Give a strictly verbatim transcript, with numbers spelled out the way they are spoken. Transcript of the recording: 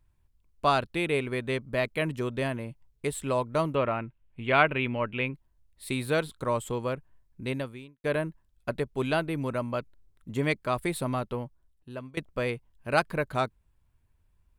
ਭਾਰਤੀ railway ਦੇ backend ਜੋਧਿਆਂ ਨੇ ਇਸ ਲੌਕਡਾਊਨ ਦੌਰਾਨ ਯਾਰਡ ਰੀਮਾਡਲਿੰਗ, ਸੀਜਰਜ਼ ਕ੍ਰੌਸਓਵਰ ਦੇ ਨਵੀਨੀਕਰਨ ਅਤੇ ਪੁਲ਼ਾਂ ਦੀ ਮੁਰੰਮਤ ਜਿਵੇਂ ਕਾਫ਼ੀ ਸਮਾਂ ਤੋਂ ਲੰਬਿਤ ਪਏ ਰੱਖ ਰਖਾਅ